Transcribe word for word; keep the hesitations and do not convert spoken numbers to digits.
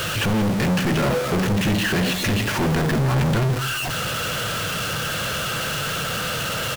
Schon entweder öffentlich-rechtlich von der Gemeinde